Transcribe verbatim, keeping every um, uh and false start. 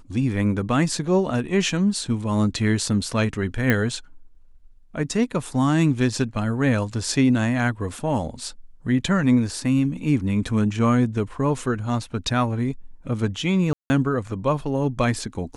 Leaving the bicycle at Isham's, who volunteers some slight repairs, I take a flying visit by rail to see Niagara Falls, returning the same evening to enjoy the proffered hospitality of a genial member of the Buffalo Bicycle Club.